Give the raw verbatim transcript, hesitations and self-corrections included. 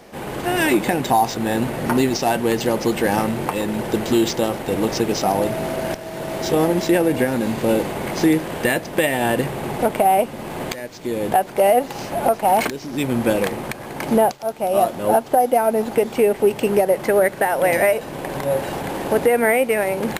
Eh, you kind of toss them in and leave it sideways or else they'll drown in the blue stuff that looks like a solid. So I'm going to see how they're drowning, but see, that's bad. Okay. That's good. That's good? Okay. This is even better. No, okay, uh, yeah. Nope. Upside down is good too if we can get it to work that way, right? Yes. What's M R A doing?